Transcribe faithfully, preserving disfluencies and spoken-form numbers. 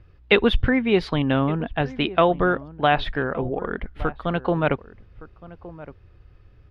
It was previously known as the Albert Lasker Award for Clinical Medical.